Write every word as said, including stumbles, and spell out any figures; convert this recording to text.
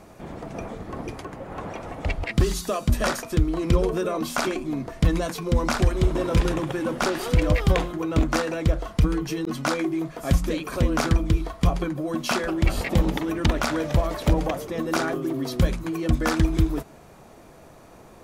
Bitch, stop texting me, you know that I'm skating, and that's more important than a little bit of pussy. I'll fuck when I'm dead, I got virgins waiting. I stay clean early, popping board cherries, stems littered like Redbox, robots standing idly. Respect me and bury me with